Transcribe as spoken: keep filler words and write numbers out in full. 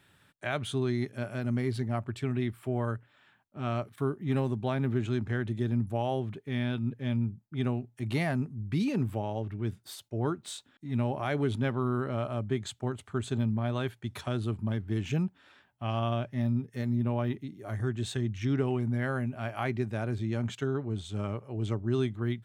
absolutely a, an amazing opportunity for, uh, for, you know, the blind and visually impaired to get involved and, and, you know, again, be involved with sports. You know, I was never a, a big sports person in my life because of my vision. Uh, and, and, you know, I, I heard you say judo in there, and I, I did that as a youngster. It was, uh, it was a really great